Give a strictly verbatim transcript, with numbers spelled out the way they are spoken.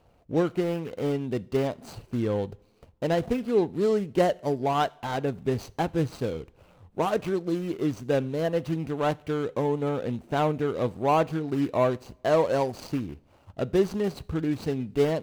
working in the dance field, and I think you'll really get a lot out of this episode. Roger Lee is the managing director, owner, and founder of Roger Lee Arts, L L C, a business producing dance